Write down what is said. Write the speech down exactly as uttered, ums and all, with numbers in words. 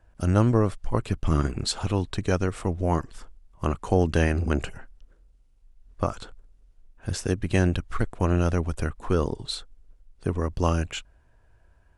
a number of porcupines huddled together for warmth on a cold day in winter. But as they began to prick one another with their quills, they were obliged